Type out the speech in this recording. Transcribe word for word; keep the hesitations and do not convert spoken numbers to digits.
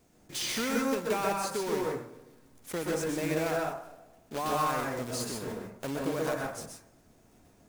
truth of God's story for this made-up lie of a story. And look at what happens.